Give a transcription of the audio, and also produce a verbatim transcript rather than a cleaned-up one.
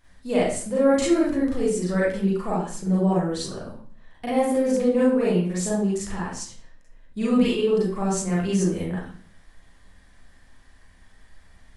Yes, there are two or three places where it can be crossed when the water is low, and as there has been no rain for some weeks past, you will be able to cross now easily enough.